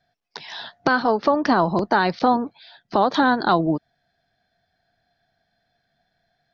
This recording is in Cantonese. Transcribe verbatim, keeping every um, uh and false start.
八號風球好大風，火炭牛湖